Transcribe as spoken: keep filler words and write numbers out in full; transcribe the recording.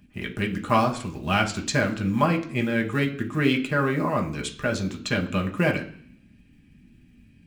He had paid the cost of the last attempt and might, in a great degree, carry on this present attempt on credit.